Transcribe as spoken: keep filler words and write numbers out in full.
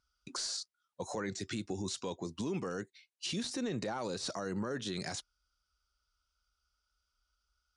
According to people who spoke with Bloomberg, Houston and Dallas are emerging as